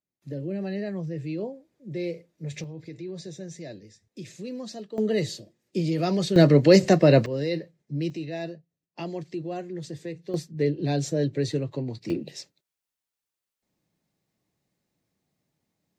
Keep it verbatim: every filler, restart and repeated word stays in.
de alguna manera nos desvió de nuestros objetivos esenciales y fuimos al Congreso y llevamos una propuesta para poder mitigar, amortiguar los efectos del alza del precio de los combustibles.